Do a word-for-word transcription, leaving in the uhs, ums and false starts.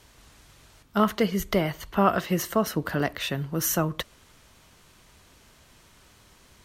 After his death, part of his fossil collection was sold to